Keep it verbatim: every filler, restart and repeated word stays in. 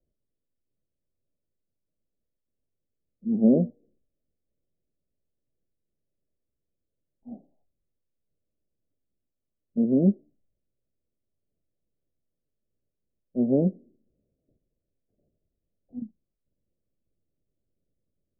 Ujú. Ujú. Ujú.